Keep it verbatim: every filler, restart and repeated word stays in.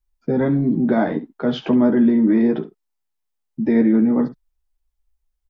Serengai customarily wear their university